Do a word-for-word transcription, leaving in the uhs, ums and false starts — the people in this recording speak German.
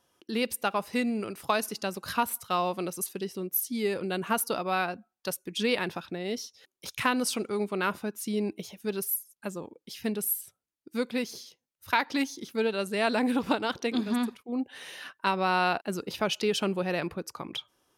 lebst darauf hin und freust dich da so krass drauf und das ist für dich so ein Ziel und dann hast du aber das Budget einfach nicht. Ich kann es schon irgendwo nachvollziehen. Ich würde es, also ich finde es wirklich fraglich. Ich würde da sehr lange drüber nachdenken, mhm. das zu tun. Aber also ich verstehe schon, woher der Impuls kommt.